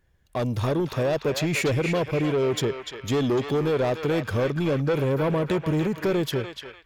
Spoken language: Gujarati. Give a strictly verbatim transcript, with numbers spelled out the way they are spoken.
અંધારું થયા પછી શહેરમાં ફરી રહ્યો છે, જે લોકોને રાત્રે ઘરની અંદર રહેવા માટે પ્રેરિત કરે છે.